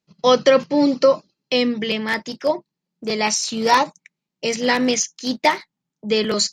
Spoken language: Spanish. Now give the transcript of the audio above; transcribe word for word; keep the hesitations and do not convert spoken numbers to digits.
Otro punto emblemático de la ciudad es la Mezquita de los